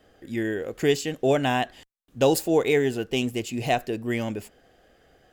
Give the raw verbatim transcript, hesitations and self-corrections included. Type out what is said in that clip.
you're a Christian or not. Those four areas are things that you have to agree on before